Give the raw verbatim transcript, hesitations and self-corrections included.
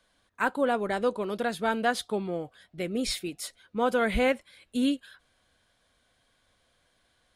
Ha colaborado con otras bandas como The Misfits, Motörhead y